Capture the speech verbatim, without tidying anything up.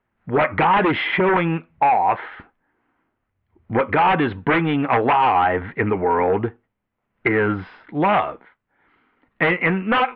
what God is showing off, what God is bringing alive in the world is love. And, and not